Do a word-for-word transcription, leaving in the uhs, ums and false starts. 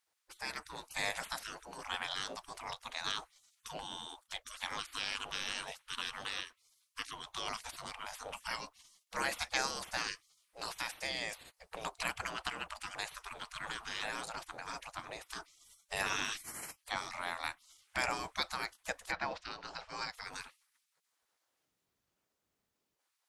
Esta era como que ellos estaban como rebelando contra la autoridad, como que cogieron las armas, dispararon a, a como todos los que estaban realizando el juego. Pero esta quedó, o sea, no sé si, no creo que no mataron al protagonista, pero mataron a varios de los amigos del protagonista. Eh, qué horrible. Pero cuéntame, ¿qué, qué te gustaba más del juego del calamar?